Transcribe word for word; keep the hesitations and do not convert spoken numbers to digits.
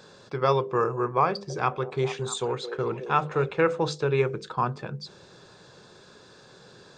Developer revised his application source code after a careful study of its contents.